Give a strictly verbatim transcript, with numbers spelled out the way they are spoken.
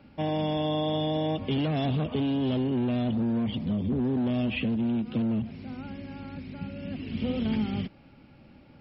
إله إلا الله وحده لا شريك له